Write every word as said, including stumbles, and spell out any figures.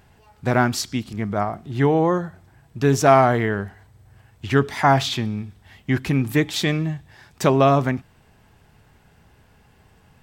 that I'm speaking about. Your desire, your passion, your conviction to love and